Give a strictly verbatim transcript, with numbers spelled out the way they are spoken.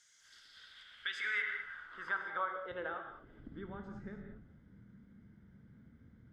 Basically, he's gonna be going in and out. V watches him.